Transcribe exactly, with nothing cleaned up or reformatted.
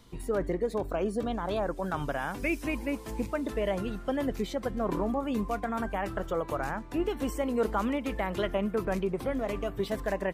Fish வச்சிருக்கு. So ஃப்ரைஸுமே நிறைய இருக்கும்னு நம்புறேன். வெயிட் வெயிட் வெயிட் ஸ்கிப் பண்ணிட்டு போயிறாங்க. இப்போ தான் இந்த ஃபிஷ்ஷை பத்தின ஒரு ரொம்பவே இம்பார்ட்டன்டான கேரக்டர் சொல்ல போறேன். இந்த ஃபிஷ்ஷை நீங்க ஒரு கம்யூனிட்டி டேங்க்ல ten to twenty different variety of fishes கிடக்கிற